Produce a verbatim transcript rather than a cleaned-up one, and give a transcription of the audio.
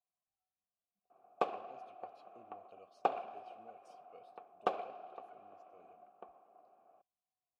Les postes du parti augmentent alors significativement avec six postes, dont quatre portefeuilles ministériels.